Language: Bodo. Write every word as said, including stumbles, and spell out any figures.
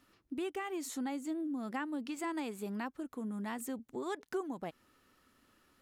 बे गारि सुनायजों मोगा-मोगि जानाय जेंनाफोरखौ नुना जोबोद गोमोबाय।